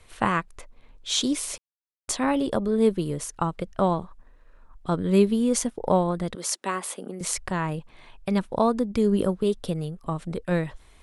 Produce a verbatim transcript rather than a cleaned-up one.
fact, she's entirely oblivious of it all, oblivious of all that was passing in the sky and of all the dewy awakening of the earth.